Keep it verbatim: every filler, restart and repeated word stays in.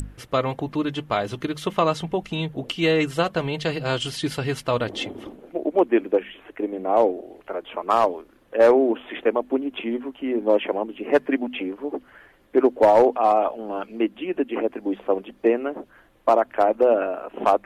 para uma cultura de paz. Eu queria que o senhor falasse um pouquinho o que é exatamente a, a justiça restaurativa. O modelo da justiça criminal tradicional é o sistema punitivo que nós chamamos de retributivo, pelo qual há uma medida de retribuição de pena para cada fato